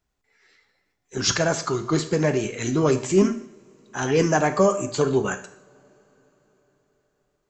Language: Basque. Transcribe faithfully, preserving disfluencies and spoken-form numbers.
Euskarazko ekoizpenari heldu aitzin, agendarako hitzordu bat.